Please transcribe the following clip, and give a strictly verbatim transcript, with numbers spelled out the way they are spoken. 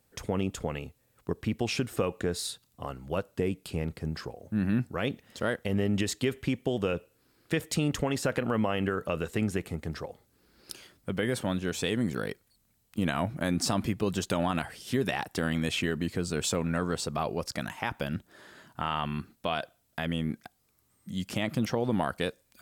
twenty twenty, where people should focus on what they can control, mm-hmm. right? That's right. And then just give people the fifteen, twenty second reminder of the things they can control. The biggest one's your savings rate, you know, and some people just don't want to hear that during this year because they're so nervous about what's going to happen. Um, but I mean, you can't control the market.